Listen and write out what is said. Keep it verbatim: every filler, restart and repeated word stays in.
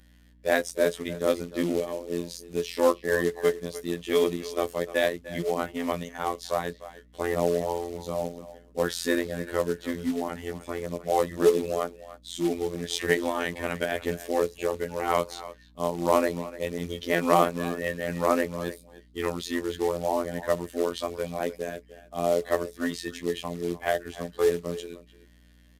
That's that's what he doesn't do well, is the short area quickness, the agility, stuff like that. You want him on the outside playing a long zone or sitting in cover two. You want him playing the ball. You really want Sewell moving a straight line, kind of back and forth, jumping routes, uh, running, and, and he can run, and, and, and running with, you know, receivers going long in a cover four or something like that. Uh, cover three situation, the Packers don't play a bunch of